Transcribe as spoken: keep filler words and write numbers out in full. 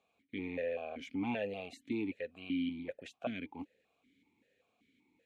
la smania isterica di acquistare con